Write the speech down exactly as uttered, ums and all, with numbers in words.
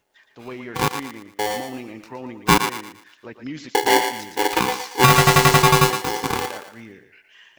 The way you're screaming, moaning and groaning within, like music to you. That rear.